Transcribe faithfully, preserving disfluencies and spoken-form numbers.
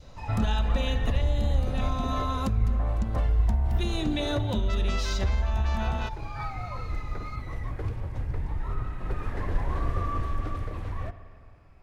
Da pedreira, vi meu orixá.